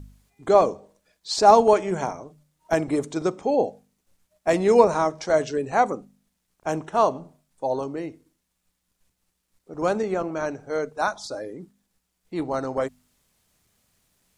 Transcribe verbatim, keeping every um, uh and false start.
Go, sell what you have and give to the poor, and you will have treasure in heaven. And come, follow me. But when the young man heard that saying, he went away